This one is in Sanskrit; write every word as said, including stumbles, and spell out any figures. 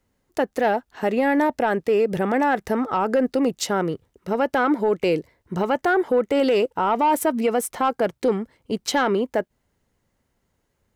तत्र हर्याणाप्रान्ते भ्रमणार्थम् आगन्तुम् इच्छामि भवतां होटेल् भवतां होटेले आवासव्यवस्था कर्तुम् इच्छामि तत्